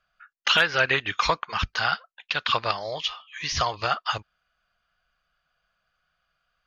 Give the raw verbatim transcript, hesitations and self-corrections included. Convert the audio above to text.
treize allée du Croque Martin, quatre-vingt-onze, huit cent vingt à